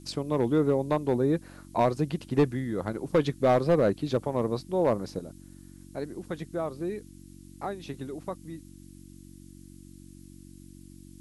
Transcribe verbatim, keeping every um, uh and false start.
aksiyonlar oluyor ve ondan dolayı arıza gitgide büyüyor. Hani ufacık bir arıza belki Japon arabasında o var mesela. Hani bir ufacık bir arızayı aynı şekilde ufak bir